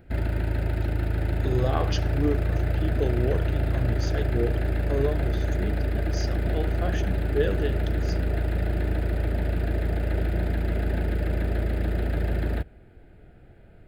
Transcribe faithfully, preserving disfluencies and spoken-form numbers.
A large group of people walking on the sidewalk along the street and some old-fashioned buildings.